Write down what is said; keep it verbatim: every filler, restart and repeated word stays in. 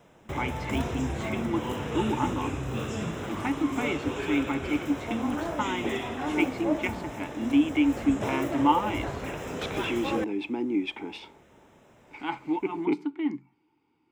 by taking too much... Oh, hang on. The title phrase is saying by taking too much time chasing Jessica, leading to her demise. It's because you was in those menus, Chris. Uh, well, I must have been.